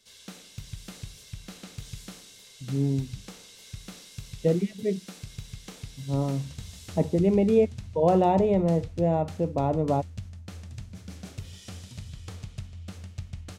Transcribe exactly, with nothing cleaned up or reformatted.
हम्म। चलिए फिर। हाँ। अच्छा, चलिए, मेरी एक कॉल आ रही है, मैं इस पे आपसे बाद में बात